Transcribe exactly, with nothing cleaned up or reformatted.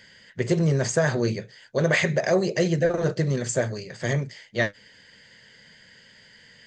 بتبني لنفسها هويه. وانا بحب قوي اي دوله بتبني لنفسها هويه، فاهم يعني.